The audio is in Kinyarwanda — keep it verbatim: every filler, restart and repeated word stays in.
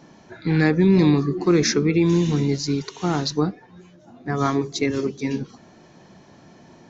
na bimwe mu bikoresho birimo inkoni zitwazwa na ba mukerarugendo